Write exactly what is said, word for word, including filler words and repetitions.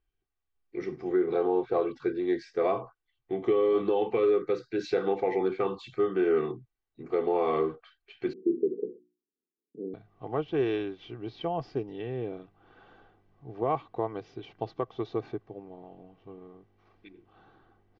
Je pouvais vraiment faire du trading, et cetera. Donc euh, non, pas, pas spécialement. Enfin, j'en ai fait un petit peu, mais euh, vraiment à toute petite échelle. Alors moi, j'ai, je me suis renseigné, euh, voir quoi, mais c'est- je pense pas que ce soit fait pour moi. Je-